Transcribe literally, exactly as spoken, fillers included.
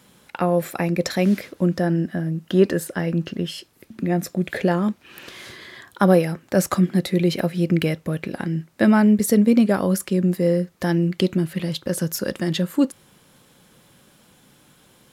auf ein Getränk und dann äh, geht es eigentlich ganz gut klar. Aber ja, das kommt natürlich auf jeden Geldbeutel an. Wenn man ein bisschen weniger ausgeben will, dann geht man vielleicht besser zu Adventure Foods.